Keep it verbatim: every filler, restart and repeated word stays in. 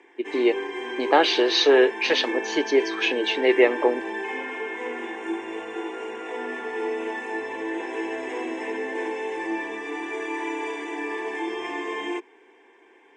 你毕业，你当时是是什么契机促使你去那边工？